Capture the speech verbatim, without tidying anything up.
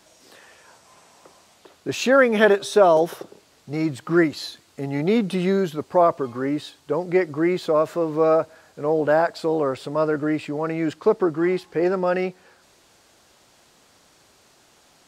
The shearing head itself needs grease, and you need to use the proper grease. Don't get grease off of uh, an old axle or some other grease. You want to use clipper grease, pay the money.